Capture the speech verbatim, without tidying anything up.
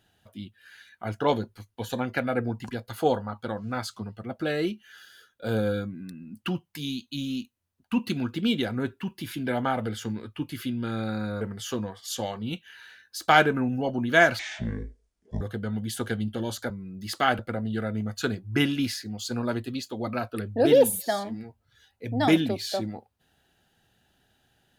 altrove, p- possono anche andare multipiattaforma, però nascono per la Play. Ehm, tutti i tutti i multimedia, noi tutti i film della Marvel sono tutti i film eh, sono Sony. Spider-Man un nuovo universo, quello che abbiamo visto che ha vinto l'Oscar di Spider per la migliore animazione, bellissimo, se non l'avete visto guardatelo, è L'ho visto? bellissimo, è Non tutto. bellissimo.